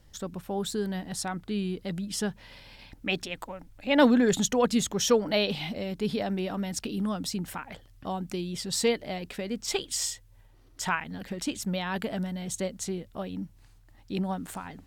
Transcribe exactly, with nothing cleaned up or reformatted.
står på forsiden af samtlige aviser. Men det går hen og udløse en stor diskussion af øh, det her med, om man skal indrømme sin fejl, og om det i sig selv er et kvalitetstegn og kvalitetsmærke, at man er i stand til at indrømme fejl.